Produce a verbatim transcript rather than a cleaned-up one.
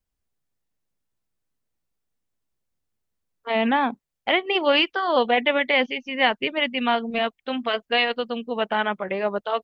है ना। अरे नहीं, वही तो बैठे बैठे ऐसी चीजें आती है मेरे दिमाग में। अब तुम फंस गए हो तो तुमको बताना पड़ेगा, बताओ